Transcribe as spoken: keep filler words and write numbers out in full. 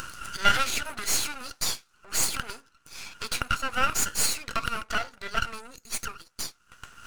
La région de Syunik, ou Siounie, est une province sud-orientale de l'Arménie historique.